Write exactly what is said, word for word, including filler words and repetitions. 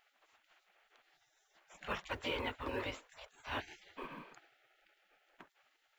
Столько денег в инвестициях.